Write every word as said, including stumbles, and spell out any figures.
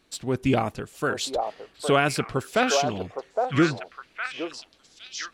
with the author first. The author first. So as a professional, so as a professional you're, you're